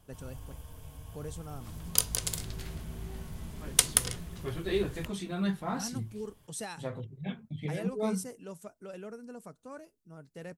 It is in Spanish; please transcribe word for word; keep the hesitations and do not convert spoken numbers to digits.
la echo después. Por eso nada más. Por eso te digo, es que cocinar no es fácil. Ah, no, por, o sea, o sea cocinar, cocinar hay algo que dice, lo, lo, el orden de los factores no altera